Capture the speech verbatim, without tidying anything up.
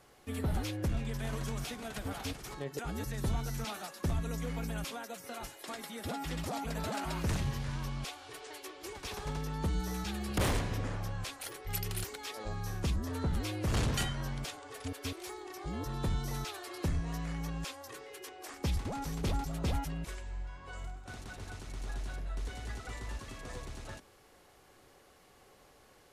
राज्य से स्वागत रहा पागलों के ऊपर मेरा स्वैग अप्सरा स्पाइसी है सबसे प्रॉब्लम है